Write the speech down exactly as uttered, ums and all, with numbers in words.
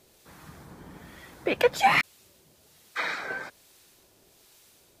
Pikachu!